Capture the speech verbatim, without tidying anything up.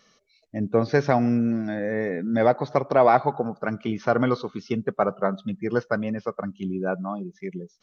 Entonces, aún eh, me va a costar trabajo como tranquilizarme lo suficiente para transmitirles también esa tranquilidad, ¿no? Y decirles,